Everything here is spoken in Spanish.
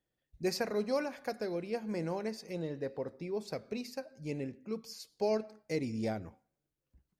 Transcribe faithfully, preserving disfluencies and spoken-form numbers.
Desarrolló las categorías menores en el Deportivo Saprissa y en el Club Sport Herediano.